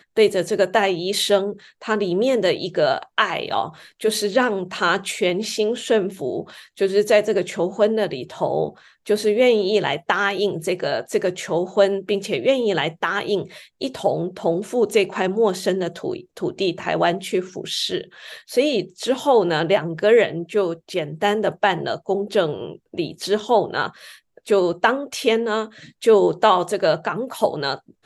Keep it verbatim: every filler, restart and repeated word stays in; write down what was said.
对着这个戴医生他里面的一个爱哦，就是让他全心顺服，就是在这个求婚的里头，就是愿意来答应这个这个求婚，并且愿意来答应一同同赴这块陌生的土土地台湾去服侍。所以之后呢，两个人就简单的办了公证礼之后呢，就当天呢就到这个港口呢